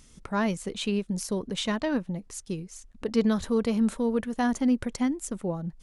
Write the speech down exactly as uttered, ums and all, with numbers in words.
surprised that she even sought the shadow of an excuse, but did not order him forward without any pretence of one.